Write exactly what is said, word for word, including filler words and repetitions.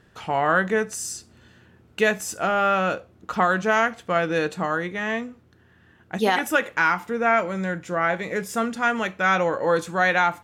car gets gets uh carjacked by the Atari gang. I yeah. think it's like after that when they're driving. It's sometime like that, or or it's right after